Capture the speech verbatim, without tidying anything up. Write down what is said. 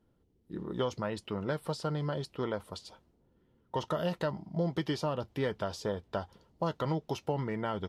Jos mä istuin leffassa, niin mä istuin leffassa. Koska ehkä mun piti saada tietää se, että vaikka nukkus pommiin näytöksessä,